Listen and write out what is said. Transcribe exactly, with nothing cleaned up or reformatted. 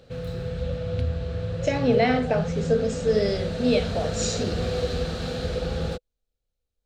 这样你那样东西是不是灭火器？